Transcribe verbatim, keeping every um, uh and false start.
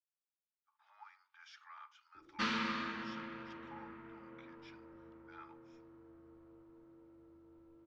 The poem describes a mythological settlers' pond and kitchen house.